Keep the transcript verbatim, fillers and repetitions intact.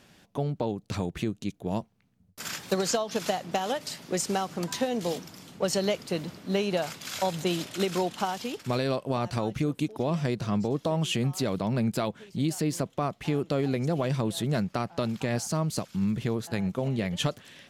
公佈投票結果。The result of that ballot was Malcolm Turnbull was elected leader of the Liberal Party。麥理諾話投票結果係譚寶當選自由黨領袖，以四十八票對另一位候選人達頓嘅三十五票成功贏出。